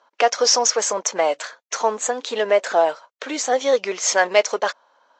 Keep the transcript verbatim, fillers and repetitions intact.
quatre cent soixante mètres, trente-cinq kilomètres heure, plus un virgule cinq mètres par